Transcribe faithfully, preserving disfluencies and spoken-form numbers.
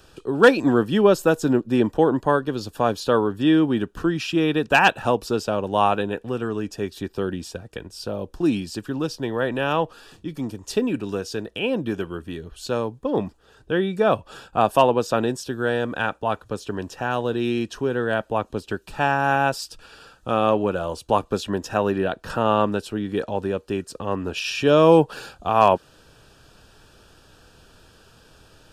Rate and review us. That's an, the important part. Give us a five-star review. We'd appreciate it. That helps us out a lot, and it literally takes you thirty seconds. So please, if you're listening right now, you can continue to listen and do the review. So boom, there you go. Uh, follow us on Instagram at Blockbuster Mentality, Twitter at Blockbuster Cast. Uh, what else? blockbuster mentality dot com. That's where you get all the updates on the show. Uh,